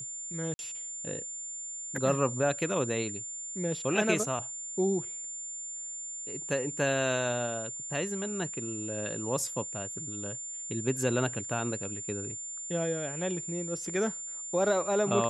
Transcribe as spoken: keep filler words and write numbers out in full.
ماشي. آه، جرب بقى كده وادعي لي. ماشي بقول لك انا ايه بقى. صح؟ قول. انت انت كنت عايز منك ال... الوصفة بتاعت ال... البيتزا اللي انا اكلتها عندك قبل كده دي. يا يا يعني الاتنين بس كده، ورقة وقلم اه. واكتب.